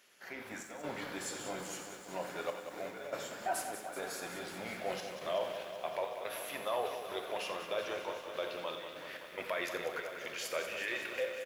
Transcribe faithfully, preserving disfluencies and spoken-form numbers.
revisão de decisões do Supremo Tribunal Federal do Congresso, essa me parece ser mesmo inconstitucional. A palavra final sobre a constitucionalidade é a constitucionalidade de uma lei num país democrático de Estado de Direito é